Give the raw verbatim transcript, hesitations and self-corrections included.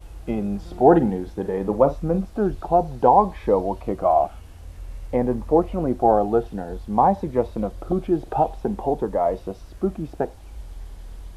In sporting news today, the Westminster Club Dog Show will kick off. And unfortunately for our listeners, my suggestion of Pooches, Pups, and Poltergeist, a spooky spec...